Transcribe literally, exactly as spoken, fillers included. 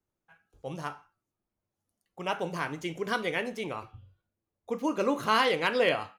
ผมถามคุณนัทผมถามจริงๆคุณทำอย่างนั้นจริงๆเหรอคุณพูดกับลูกค้าอย่างนั้นเลยเหรอ